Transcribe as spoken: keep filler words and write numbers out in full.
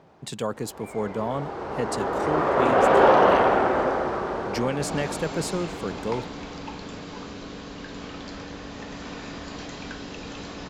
To Darkest Before Dawn, head to cold waves dot net. Join us next episode for Ghost